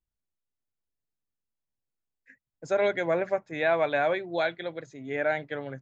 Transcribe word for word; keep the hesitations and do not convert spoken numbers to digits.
Eso era lo que más le fastidiaba, le daba igual que lo persiguieran, que lo molestaran.